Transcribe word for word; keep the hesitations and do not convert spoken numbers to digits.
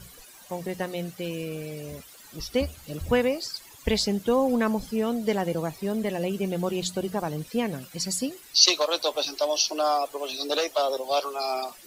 Concretamente, usted, el jueves, presentó una moción de la derogación de la Ley de Memoria Histórica Valenciana, ¿es así? Sí, correcto. Presentamos una proposición de ley para derogar una